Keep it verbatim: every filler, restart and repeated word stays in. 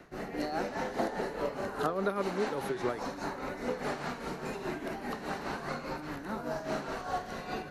Yeah. I wonder how the meatloaf is like.